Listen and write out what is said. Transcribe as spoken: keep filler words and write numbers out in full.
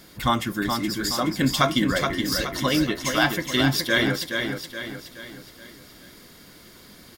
controversies where some Kentucky writers claimed it trafficked in stereotypes.